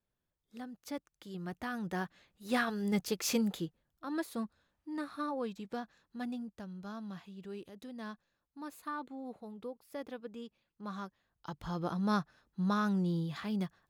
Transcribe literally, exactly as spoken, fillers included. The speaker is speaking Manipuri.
ꯂꯝꯆꯠꯀꯤ ꯃꯇꯥꯡꯗ ꯌꯥꯝꯅ ꯆꯦꯛꯁꯤꯟꯈꯤ ꯑꯃꯁꯨꯡ ꯅꯍꯥ ꯑꯣꯏꯔꯤꯕ ꯃꯅꯤꯡꯇꯝꯕ ꯃꯍꯩꯔꯣꯏ ꯑꯗꯨꯅ ꯃꯁꯥꯕꯨ ꯍꯣꯡꯗꯣꯛꯆꯗ꯭ꯔꯕꯗꯤ ꯃꯍꯥꯛ ꯑꯐꯕ ꯑꯃ ꯃꯥꯡꯅꯤ ꯍꯥꯏꯅ